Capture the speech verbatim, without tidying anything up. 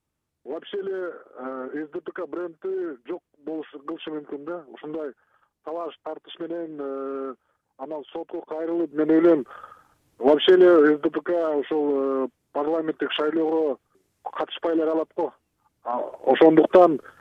Вообще эле эс дэ пэ ка бренди жок болушу кылышы мүмкүн да. Ушундай талаш тартыш менен анан сотко кайрылып, мен ойлойм, вообще эле эс дэ пэ ка ошол парламенттик шайлоого катышпай эле калат го. Ошондуктан